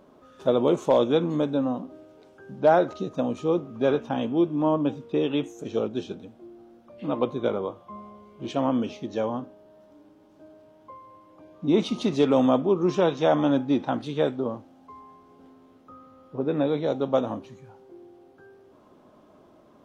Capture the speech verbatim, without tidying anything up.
طلبای فاضل میمدن و درد که تموم شد در تنگ بود، ما مثل تیغی فشارده شدیم. نقاطی طلبا روشم هم مشکی جوان، یکی که جلو اومد بود روش هر که من دید همچی کرد و خدا نگاه کرد و بعد همچی کرد.